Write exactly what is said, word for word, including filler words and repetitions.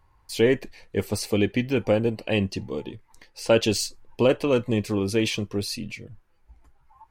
demonstrate a phospholipid-dependent antibody, such as platelet neutralization procedure.